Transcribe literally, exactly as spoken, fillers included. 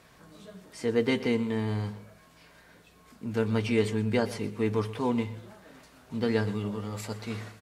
Se vedete in, in farmacia, in piazza, quei portoni, intagliatevi pure, l'ho fatti io.